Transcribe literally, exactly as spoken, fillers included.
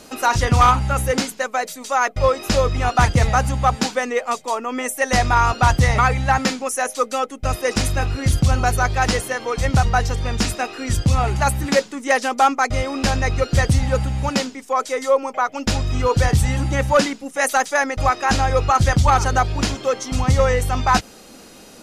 Sachet noir, dans ces Mister Vibe sous vibe, oh it's so bien baquem. Badou pas pour venir encore, non mais c'est les mains en baptême. Marie la même gonzesse slogan, tout en c'est juste un crise. Prendre bas saccade et c'est vol, m'ba pas chance même juste un crise. Prendre la style tout vierge en bam bagay ou non nèg yo perdu. Yo tout connaît plus fort que yo, moi par contre pour qui yo perdu. Tout gain folie pour faire ça faire, mais toi canan yo pas fait poids. Chada pour tout au petit moi yo et ça m'bat.